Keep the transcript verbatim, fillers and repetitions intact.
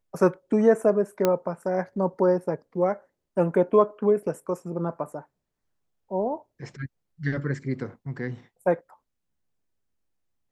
O sea, tú ya sabes qué va a pasar, no puedes actuar. Aunque tú actúes, las cosas van a pasar. O, Está ya prescrito, ok. exacto.